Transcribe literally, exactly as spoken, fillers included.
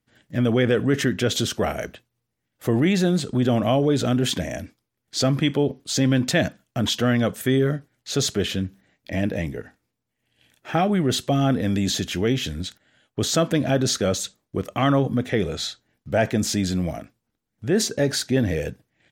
in the way that Richard just described. For reasons we don't always understand, some people seem intent on stirring up fear, suspicion, and anger. How we respond in these situations was something I discussed with Arnold Michaelis back in season one. This ex-skinhead